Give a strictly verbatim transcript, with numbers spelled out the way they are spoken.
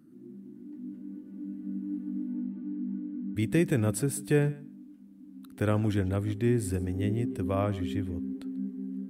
Vítejte na cestě, která může navždy změnit váš život.